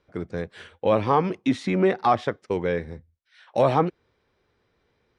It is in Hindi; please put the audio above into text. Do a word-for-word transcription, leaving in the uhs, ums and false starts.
कृत है और हम इसी में आसक्त हो गए हैं और हम